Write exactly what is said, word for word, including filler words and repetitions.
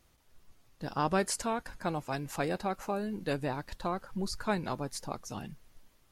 Der Arbeitstag kann auf einen Feiertag fallen, der Werktag muss kein Arbeitstag sein.